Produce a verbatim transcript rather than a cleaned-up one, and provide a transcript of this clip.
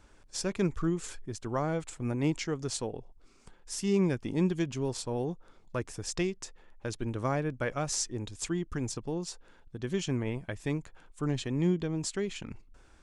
The second proof is derived from the nature of the soul, seeing that the individual soul, like the state, has been divided by us into three principles. The division may, I think, furnish a new demonstration.